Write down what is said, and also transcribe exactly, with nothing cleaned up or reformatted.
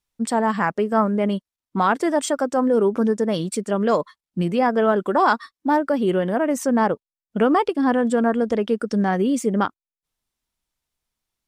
చాలా హ్యాపీగా ఉంది అని. మారుతి దర్శకత్వంలో రూపొందుతున్న ఈ చిత్రంలో నిధి అగర్వాల్ కూడా మరొక హీరోయిన్ గా నటిస్తున్నారు. రొమాంటిక్ హారర్ జోనర్ లో తెరకెక్కుతున్నది ఈ సినిమా.